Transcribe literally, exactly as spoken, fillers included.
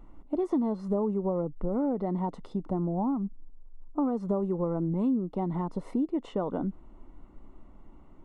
It isn't as though you were a bird and had to keep them warm, or as though you were a mink and had to feed your children.